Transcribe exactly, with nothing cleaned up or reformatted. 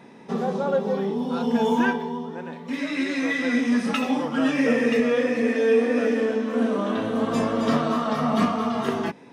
გაგალებული აკასებ ნე ნე